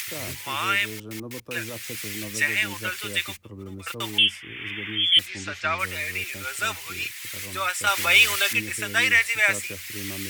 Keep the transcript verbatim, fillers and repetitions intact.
Tak, że, że, no bo to jest zawsze coś nowego, więc zawsze jakieś problemy są, więc zgodnie z naszą myślą, że, że tak, tak, sytuacja, w której mamy